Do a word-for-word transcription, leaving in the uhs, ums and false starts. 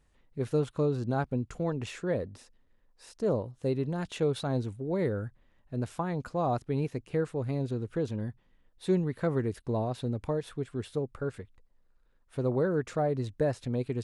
if those clothes had not been torn to shreds. Still, they did not show signs of wear, and the fine cloth beneath the careful hands of the prisoner soon recovered its gloss and the parts which were still perfect, for the wearer tried his best to make it as